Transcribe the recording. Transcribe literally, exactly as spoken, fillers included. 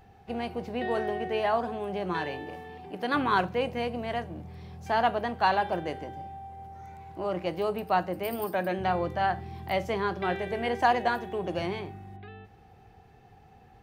कि मैं कुछ भी बोल दूंगी तो ये और हम मुझे मारेंगे। इतना मारते ही थे कि मेरा सारा बदन काला कर देते थे। और क्या, जो भी पाते थे, मोटा डंडा होता ऐसे हाथ मारते थे। मेरे सारे दांत टूट गए हैं।